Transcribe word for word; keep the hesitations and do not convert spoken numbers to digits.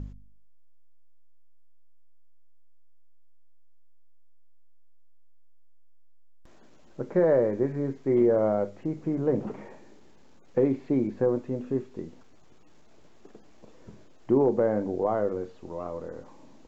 Okay, this is the uh, T P-Link A C seventeen fifty dual band wireless router.